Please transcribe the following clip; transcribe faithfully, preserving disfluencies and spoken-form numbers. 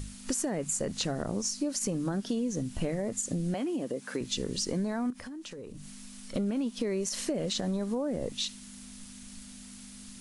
"Besides," said Charles, "you have seen monkeys and parrots and many other creatures in their own country, and many curious fish on your voyage."